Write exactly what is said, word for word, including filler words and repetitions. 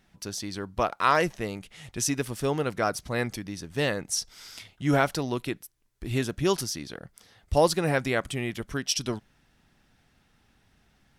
to Caesar. But I think to see the fulfillment of God's plan through these events, you have to look at his appeal to Caesar. Paul's going to have the opportunity to preach to the